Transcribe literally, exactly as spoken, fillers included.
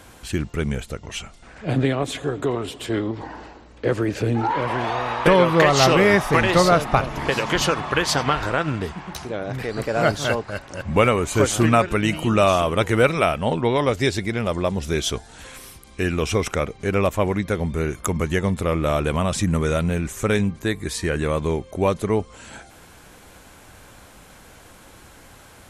si el premio a esta cosa. And the Oscar goes to everything, everywhere. Todo a la vez, en todas partes. Pero qué sorpresa más grande. La verdad es que me he quedado en shock. Bueno, pues es una película, habrá que verla, ¿no? Luego a las diez, si quieren, hablamos de eso. En los Oscar era la favorita, competía contra la alemana Sin Novedad en el Frente, que se ha llevado cuatro.